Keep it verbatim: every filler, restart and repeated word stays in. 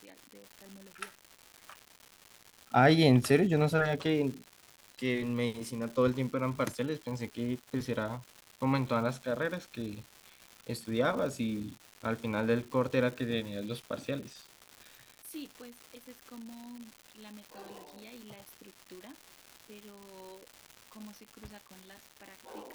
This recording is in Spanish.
de oftalmología. Ay, ¿en serio? Yo no sabía que, que en medicina todo el tiempo eran parciales. Pensé que pues era como en todas las carreras que estudiabas y al final del corte era que tenías los parciales. Sí, pues esa es como la metodología y la estructura, pero cómo se cruza con las prácticas